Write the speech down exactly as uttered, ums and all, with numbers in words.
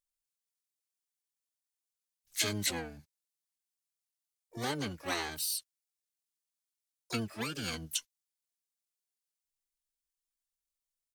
ginger, lemongrass. Ingredient: